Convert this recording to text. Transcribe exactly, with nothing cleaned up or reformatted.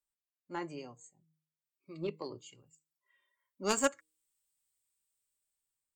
Надеялся. Не получилось. Глаза